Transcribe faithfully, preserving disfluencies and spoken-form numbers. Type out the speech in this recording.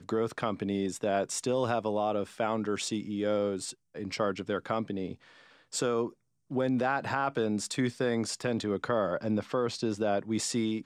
growth companies that still have a lot of founder C E Os in charge of their company. So when that happens, two things tend to occur. And the first is that we see